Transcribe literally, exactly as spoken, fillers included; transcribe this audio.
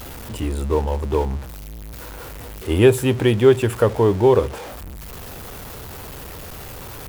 идти из дома в дом. И если придете в какой город,